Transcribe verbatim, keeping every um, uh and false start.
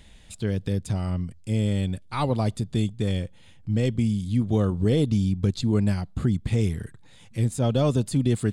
at that time, and I would like to think that maybe you were ready but you were not prepared. And so those are two different